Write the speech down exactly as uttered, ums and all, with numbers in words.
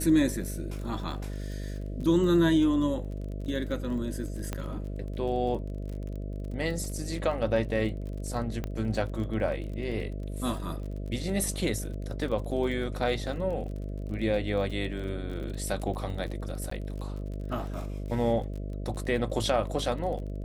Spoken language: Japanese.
面接、はは、どんな内容のやり方の面接ですか？えっと面接時間がだいたいさんじゅっぷん弱ぐらいで、はは、ビジネスケース、例えばこういう会社の売り上げを上げる施策を考えてくださいとか、はは、この特定の個社、個社の